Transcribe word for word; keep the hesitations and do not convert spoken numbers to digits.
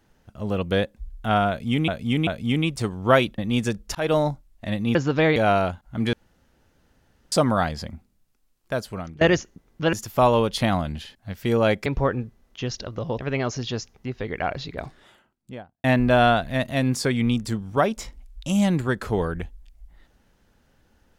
a little bit. Uh, you need, uh, you need, uh, you need to write. It needs a title, and it needs the very. Uh, I'm just summarizing. That's what I'm doing. That is that is to follow a challenge. I feel like important gist of the whole. Everything else is just you figure it out as you go. Yeah, and uh, and, and so you need to write and record